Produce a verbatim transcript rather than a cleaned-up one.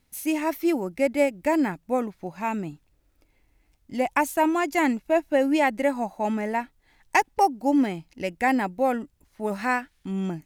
si hafi wòge ɖe Ghana bɔluƒoha me. Le Asamoah Gyan ƒe ƒe wuiadre xɔxɔ me la, ekpɔ gome le Ghana bɔluƒoha me.